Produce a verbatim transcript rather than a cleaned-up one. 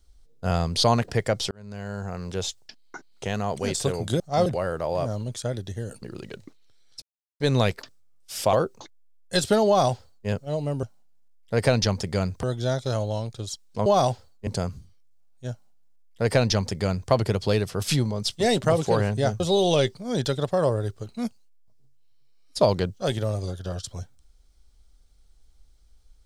Um, Sonic pickups are in there. I'm just cannot wait yeah, to good. I would, wire it all up. Yeah, I'm excited to hear it. It'll be really good. It's been like fart. It's been a while. Yeah. I don't remember. I kind of jumped the gun. For exactly how long? Because a while. In time. Yeah. I kind of jumped the gun. Probably could have played it for a few months. Yeah, you probably could. Yeah. yeah. It was a little like, oh, you took it apart already, but eh. It's all good. Like you don't have other guitars to play.